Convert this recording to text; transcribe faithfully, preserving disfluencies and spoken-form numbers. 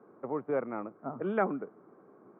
ഫോഴ്സുകാരനാണ്, എല്ലാം ഉണ്ട്.